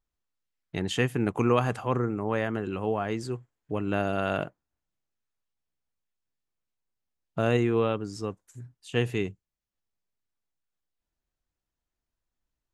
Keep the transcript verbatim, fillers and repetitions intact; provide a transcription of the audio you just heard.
يعني شايف ان كل واحد حر ان هو يعمل اللي هو عايزه ولا؟ ايوه بالظبط. شايف ايه؟